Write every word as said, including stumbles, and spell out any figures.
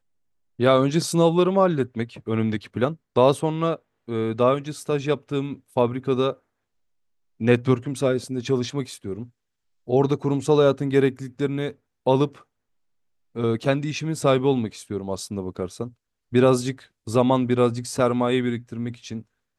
Ya önce sınavlarımı halletmek önümdeki plan. Daha sonra e, daha önce staj yaptığım fabrikada network'üm sayesinde çalışmak istiyorum. Orada kurumsal hayatın gerekliliklerini alıp e, kendi işimin sahibi olmak istiyorum aslında bakarsan. Birazcık zaman, birazcık sermaye biriktirmek için.